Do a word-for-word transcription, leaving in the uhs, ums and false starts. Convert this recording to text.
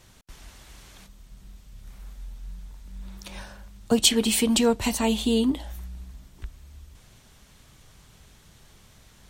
Wyt ti wedi ffeindio'r pethau hŷn?